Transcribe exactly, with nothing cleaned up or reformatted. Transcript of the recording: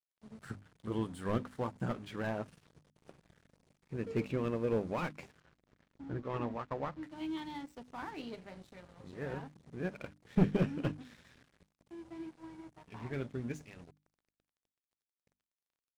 Little drunk, flopped out giraffe. I'm gonna take you on a little walk. I'm gonna go on a walk a walk. We're going on a safari adventure, little giraffe. Yeah, yeah. You're gonna bring this animal.